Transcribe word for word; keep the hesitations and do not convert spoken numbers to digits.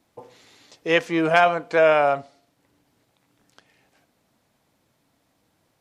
If you haven't uh,